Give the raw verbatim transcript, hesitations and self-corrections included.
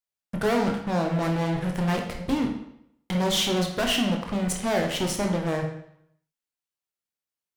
The girl went home wondering who the knight could be, and as she was brushing the queen's hair she said to her,